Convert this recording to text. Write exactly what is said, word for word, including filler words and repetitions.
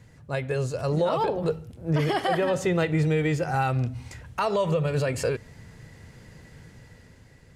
Like there's a lot no. of it. Have you ever seen like these movies? Um, I love them. It was like so